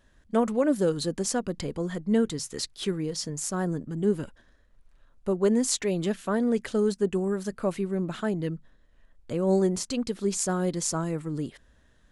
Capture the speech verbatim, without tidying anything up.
Not one of those at the supper table had noticed this curious and silent maneuver. But when this stranger finally closed the door of the coffee room behind him, they all instinctively sighed a sigh of relief.